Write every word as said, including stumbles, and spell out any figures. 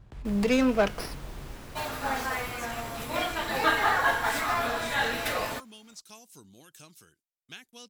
DreamWorks. Moments call for more comfort. Mack Welding